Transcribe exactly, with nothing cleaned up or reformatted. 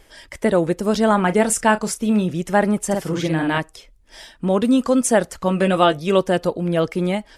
kterou vytvořila maďarská kostýmní výtvarnice Fružina Nať. Módní koncert kombinoval dílo této umělkyně